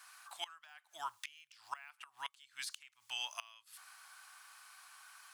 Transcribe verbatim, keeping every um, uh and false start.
quarterback, or B, draft a rookie who's capable of